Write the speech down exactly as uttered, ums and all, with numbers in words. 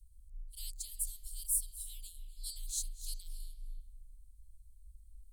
राज्याचा भार सांभाळणे मला शक्य नाही.